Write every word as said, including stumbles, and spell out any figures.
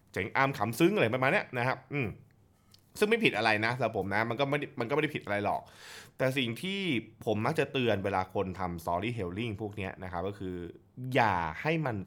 เจ๋งอามขำซึ้งอะไรประมาณนี้นะครับอืมซึ่งไม่ผิดอะไรนะสำหรับผมนะมันก็ไม่มันก็ไม่ได้ผิดอะไรหรอกแต่สิ่งที่ผมมักจะเตือนเวลาคนทำ storytelling พวกนี้นะครับก็คืออย่าให้มัน